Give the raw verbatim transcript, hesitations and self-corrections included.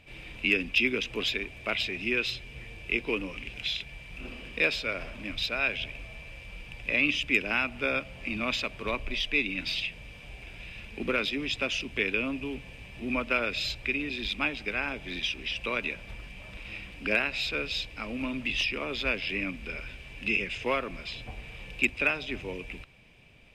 e antigas parcerias econômicas. Essa mensagem é inspirada em nossa própria experiência. O Brasil está superando uma das crises mais graves de sua história, graças a uma ambiciosa agenda de reformas que traz de volta